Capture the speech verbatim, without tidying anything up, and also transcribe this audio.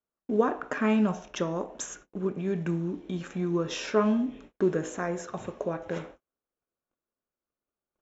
What kind of jobs would you do if you were shrunk to the size of a quarter?